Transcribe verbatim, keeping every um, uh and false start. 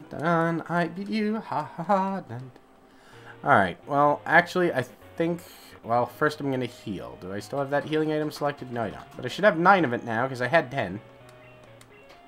Dun, I beat you. Ha ha ha. Dun. Alright, well, actually, I think... Well, first I'm going to heal. Do I still have that healing item selected? No, I don't. But I should have nine of it now, because I had ten.